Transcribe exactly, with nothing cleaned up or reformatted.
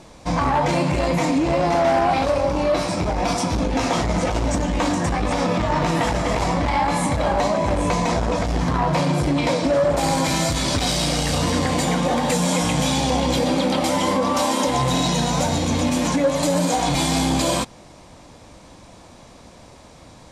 I'll be good to you.